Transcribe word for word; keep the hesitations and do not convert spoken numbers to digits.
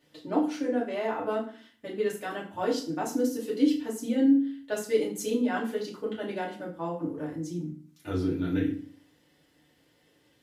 Noch schöner wäre aber, wenn wir das gar nicht bräuchten. Was müsste für dich passieren, dass wir in zehn Jahren vielleicht die Grundrente gar nicht mehr brauchen oder in sieben? Also in einer